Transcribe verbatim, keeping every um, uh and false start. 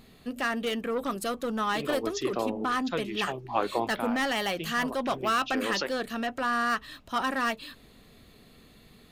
การเรียนรู้ของเจ้าตัวน้อยก็เลยต้องอยู่ที่บ้านเป็นหลักแต่คุณแม่หลายๆท่านก็บอกว่าปัญหาเกิดค่ะแม่ปลาเพราะอะไร